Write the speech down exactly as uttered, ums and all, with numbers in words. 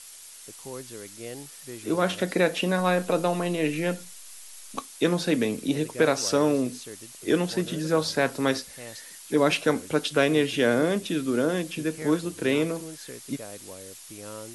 Eu acho que a creatina ela é para dar uma energia, eu não sei bem, e recuperação, eu não sei te dizer ao certo, mas eu acho que é para te dar energia antes, durante e depois do treino. E